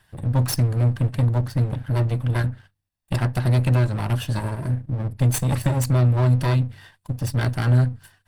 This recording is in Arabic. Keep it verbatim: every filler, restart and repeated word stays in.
بوكسنج، ممكن كيك بوكسنج، الحاجات دي كلها. في حتى حاجة كده زي معرفش، زي ممكن اسمها مواي تاي، كنت سمعت عنها.